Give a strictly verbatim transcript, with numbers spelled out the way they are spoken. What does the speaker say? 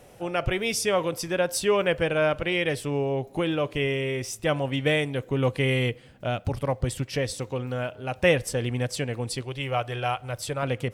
Una primissima considerazione per aprire su quello che stiamo vivendo e quello che uh, purtroppo è successo con la terza eliminazione consecutiva della nazionale, che